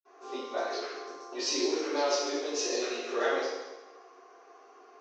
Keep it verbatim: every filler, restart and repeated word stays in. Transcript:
feedback. You see all of the mouse movements in any parameter.